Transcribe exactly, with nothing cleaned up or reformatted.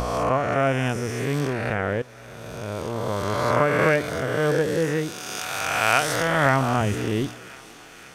I have a single carrot. Quite quick, a little bit dizzy. Around my feet.